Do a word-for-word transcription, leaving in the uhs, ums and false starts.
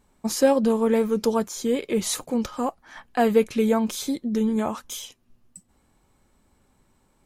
Lanceur de relève droitier et sous contrat avec les Yankees de New York.